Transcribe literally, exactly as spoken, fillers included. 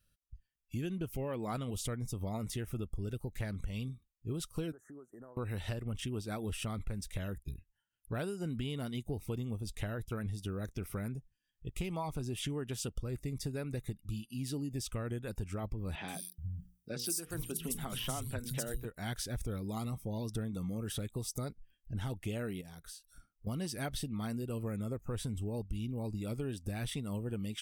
Even before Alana was starting to volunteer for the political campaign, it was clear that she was in over her head when she was out with Sean Penn's character. Rather than being on equal footing with his character and his director friend, it came off as if she were just a plaything to them that could be easily discarded at the drop of a hat. That's the difference between how Sean Penn's character acts after Alana falls during the motorcycle stunt and how Gary acts. One is absent-minded over another person's well-being while the other is dashing over to make